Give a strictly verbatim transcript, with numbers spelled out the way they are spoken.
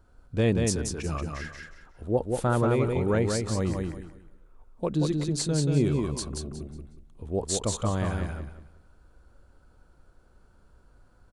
Then said the judge, "Of what family or race are you? What does it concern you?" answered the woman, "of what stock I am."